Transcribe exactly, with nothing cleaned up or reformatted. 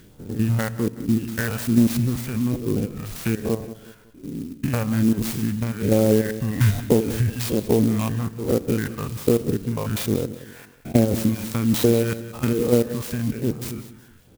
jako já si musím zase modlit, jako já nemusím, já jako zapomínám na to, to je proti mysle. A já si myslím, že jako jsem